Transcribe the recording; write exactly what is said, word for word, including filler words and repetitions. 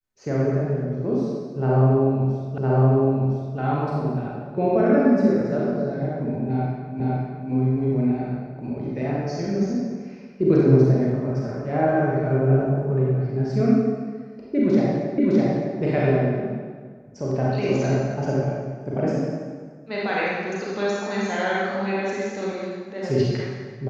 Si ahorita tenemos dos, la vamos, la vamos, la vamos juntando. Como para darle un cierre, ¿sabes? O sea, era como una, una muy, muy buena como idea, noción, no sé. Y pues me gustaría como desarrollar, dejar volar un poco la imaginación y pues ya, dejarlo ahí, ¿no? Soltar, soltar Listo, hacia afuera. ¿Te parece? me parece. Entonces tú puedes comenzar a ver cómo era esa historia de la Sí. chica.